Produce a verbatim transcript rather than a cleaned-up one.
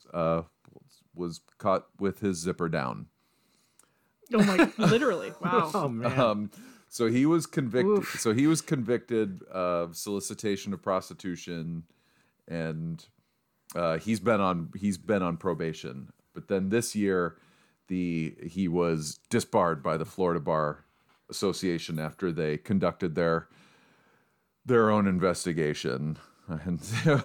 uh, was caught with his zipper down. Oh my! Literally, wow. Oh man. Um, so he was convicted. Oof. So he was convicted of solicitation of prostitution, and uh, he's been on he's been on probation. But then this year, the he was disbarred by the Florida Bar Association after they conducted their their own investigation. And